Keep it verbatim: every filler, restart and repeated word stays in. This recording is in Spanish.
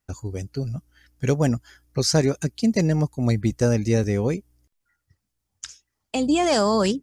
la juventud, ¿no? Pero bueno, Rosario, ¿a quién tenemos como invitada el día de hoy? El día de hoy